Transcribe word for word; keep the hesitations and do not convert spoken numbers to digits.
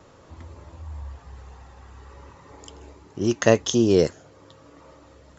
и какие